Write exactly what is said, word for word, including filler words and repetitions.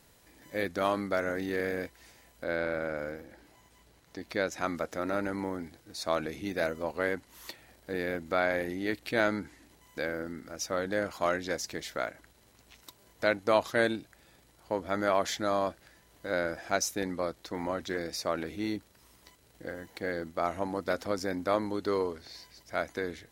اعدام برای یکی از هموطنانمون صالحی در واقع و یکم مسائل خارج از کشور. در داخل خب همه آشنا هستین با توماج صالحی که برها مدت ها زندان بود و تحت